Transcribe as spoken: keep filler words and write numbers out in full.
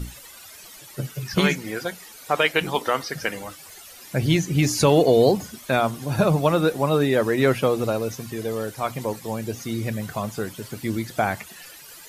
He's playing music? I thought he couldn't hold drumsticks anymore. He's he's so old. Um, one of the one of the uh, radio shows that I listened to, they were talking about going to see him in concert just a few weeks back,